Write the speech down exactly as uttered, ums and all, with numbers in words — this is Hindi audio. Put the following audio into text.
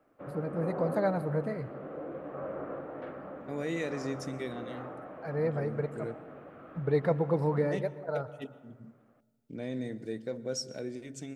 सुने तो वैसे कौन सा गाना सुन रहे थे? वही अरिजीत सिंह के गाने हैं। अरे भाई जो पूरे। ब्रेकअप ब्रेकअप वुकअप हो गया है नहीं क्या तुम्हारा? नहीं नहीं, ब्रेकअप बस अरिजीत सिंह